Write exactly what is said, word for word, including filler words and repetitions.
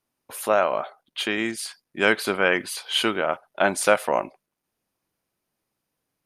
flour, cheese, yolks of eggs, sugar, and saffron.